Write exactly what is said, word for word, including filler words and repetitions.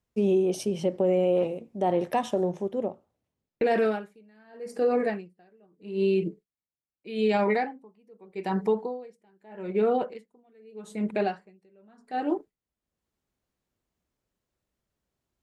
si, si se puede dar el caso en un futuro. Claro, al final es todo organizarlo y, y ahorrar un poquito, porque tampoco es tan caro. Yo es como le digo siempre a la gente, lo más caro